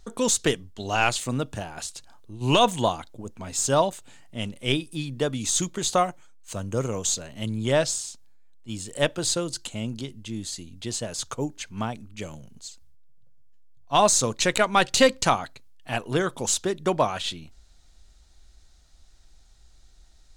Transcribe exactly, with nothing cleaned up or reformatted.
Lyrical spit blast from the past. Lovelock with myself and A E W superstar Thunder Rosa. And yes, these episodes can get juicy. Just ask Coach Mike Jones. Also, check out my TikTok at Lyrical Spit Dobashi.